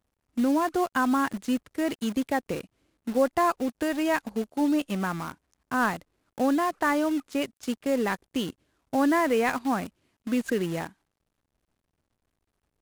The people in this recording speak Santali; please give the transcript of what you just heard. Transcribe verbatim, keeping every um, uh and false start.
ᱱᱚᱣᱟ ᱫᱚ ᱟᱢᱟᱜ ᱡᱤᱛᱠᱟᱹᱨ ᱤᱫᱤᱠᱟᱛᱮ ᱜᱚᱴᱟ ᱩᱛᱟᱹᱨ ᱨᱮᱭᱟᱜ ᱦᱩᱠᱩᱢᱮ ᱮᱢᱟᱢᱟ ᱟᱨ ᱚᱱᱟ ᱛᱟᱭᱚᱢ ᱪᱮᱫ ᱪᱤᱠᱟᱹ ᱞᱟᱹᱠᱛᱤ ᱚᱱᱟ ᱨᱮᱭᱟᱜ ᱦᱚᱸᱭ ᱵᱤᱥᱲᱤᱭᱟ ᱾